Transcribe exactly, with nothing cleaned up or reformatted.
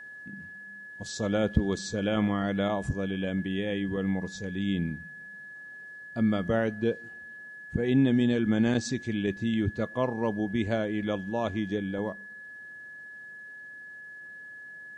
والصلاة والسلام على أفضل الأنبياء والمرسلين. أما بعد، فإن من المناسك التي يتقرب بها إلى الله جل وعلا